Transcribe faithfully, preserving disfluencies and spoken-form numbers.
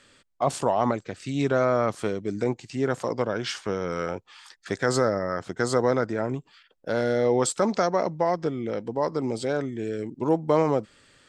أفرع عمل كثيرة في بلدان كتيرة، فأقدر أعيش في في كذا في كذا بلد يعني. أه واستمتع بقى ببعض ال- ببعض المزايا اللي ربما